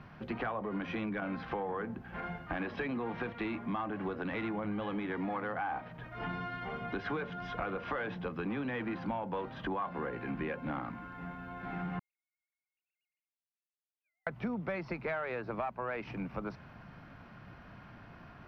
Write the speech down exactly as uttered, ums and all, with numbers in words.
fifty caliber machine guns forward and a single fifty mounted with an eighty-one millimeter mortar aft. The Swifts are the first of the new Navy small boats to operate in Vietnam. There are two basic areas of operation for the